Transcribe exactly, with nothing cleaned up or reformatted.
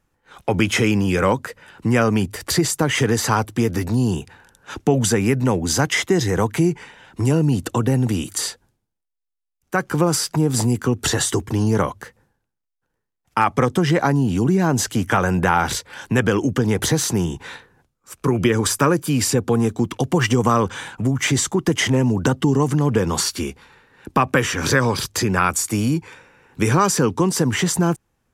Obyčejný rok měl mít tři sta šedesát pět dní. Pouze jednou za čtyři roky měl mít o den víc. Tak vlastně vznikl přestupný rok. A protože ani juliánský kalendář nebyl úplně přesný, v průběhu staletí se poněkud opožďoval vůči skutečnému datu rovnodennosti. Papež Řehoř třináctý vyhlásil koncem šestnáctého